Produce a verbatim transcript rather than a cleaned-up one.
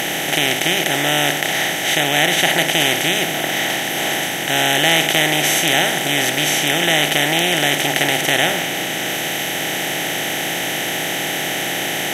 كيدي اما شوارش احنا كيدي لا كاني سيا يو اس بي سي لا كاني لايتنج كونيكتور